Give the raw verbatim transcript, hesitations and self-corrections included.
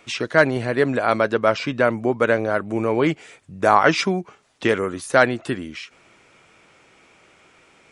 شەکانی هەرێم لە ئامادەباشیدان بۆ بەرەنگاربوونەوەی داعش و تێرۆریستانی تریش.